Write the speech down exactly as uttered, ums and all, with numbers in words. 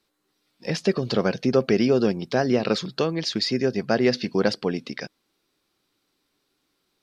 Este controvertido período en Italia resultó en el suicidio de varias figuras políticas.